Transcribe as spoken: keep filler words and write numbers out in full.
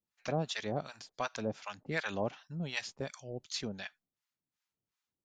Tragerea în spatele frontierelor nu este o opțiune.